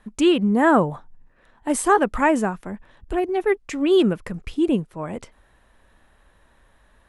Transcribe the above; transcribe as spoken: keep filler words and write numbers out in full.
Indeed, no. I saw the prize offer, but I'd never dream of competing for it.